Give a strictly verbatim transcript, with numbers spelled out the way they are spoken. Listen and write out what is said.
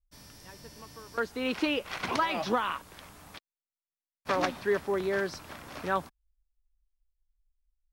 Now he sets him up for reverse D D T, leg oh. drop. For like three or four years, you know.